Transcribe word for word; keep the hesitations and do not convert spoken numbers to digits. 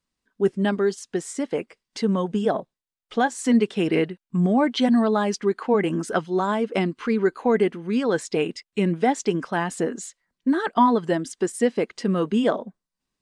with numbers specific to Mobile, plus syndicated, more generalized recordings of live and pre-recorded real estate investing classes, not all of them specific to Mobile.